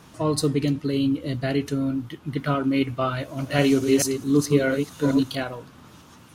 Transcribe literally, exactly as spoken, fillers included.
Also began playing a baritone guitar made by Ontario-based luthier Tony Carroll.